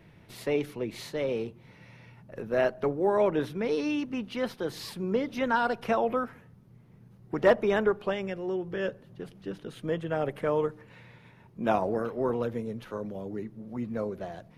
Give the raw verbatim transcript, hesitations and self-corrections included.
safely say that the world is maybe just a smidgen out of kilter? Would that be underplaying it a little bit? Just just a smidgen out of kilter? No, we're we're living in turmoil. We we know that.